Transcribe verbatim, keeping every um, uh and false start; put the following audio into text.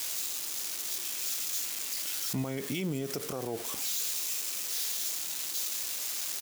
Мое имя — это пророк.